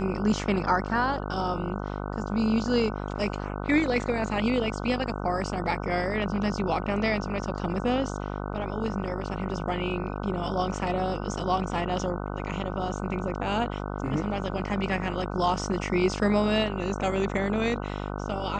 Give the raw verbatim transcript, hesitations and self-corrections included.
leash training our cat, um, because we usually, like, he really likes going outside. He really likes, we have, like, a forest in our backyard, and sometimes we walk down there, and sometimes he'll come with us, but I'm always nervous about him just running, you know, alongside us, alongside us, or, like, ahead of us, and things like that. Mm-hmm. And sometimes, like, one time he got kind of, like, lost in the trees for a moment, and I just got really paranoid. So I